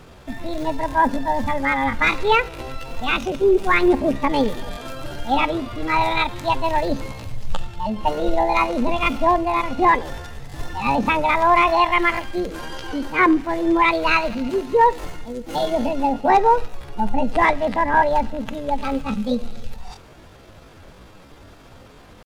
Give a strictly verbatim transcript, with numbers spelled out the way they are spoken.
firme propósito de salvar a la patria, que hace cinco años justamente era víctima de la anarquía terrorista, del peligro de la disgregación de las regiones, de la desangradora guerra marroquí y campo de inmoralidades y vicios, entre ellos el del juego, que ofreció al deshonor y al suicidio tantas víctimas.